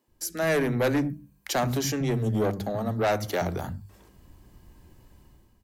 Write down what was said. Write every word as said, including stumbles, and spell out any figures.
اسم نیاریم ولی چند تاشون یه میلیارد تومان هم رد کردن.